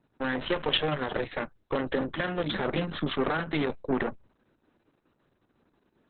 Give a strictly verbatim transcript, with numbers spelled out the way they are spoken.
Permanecía apoyado en la reja, contemplando el jardín susurrante y oscuro.